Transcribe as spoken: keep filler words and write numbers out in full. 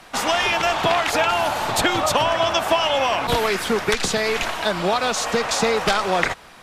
And then Barzal too tall on the follow-up. All the way through, big save, and what a stick save that was.